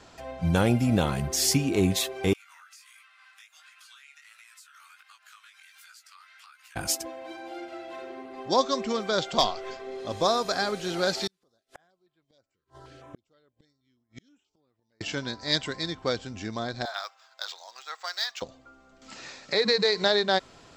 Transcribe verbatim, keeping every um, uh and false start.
ninety-nine C H A R T. They will be played and answered on an upcoming Invest Talk podcast. Welcome to Invest Talk, above average investing for the average investor. We try to bring you useful information and answer any questions you might have, as long as they're financial. eight eight eight, nine nine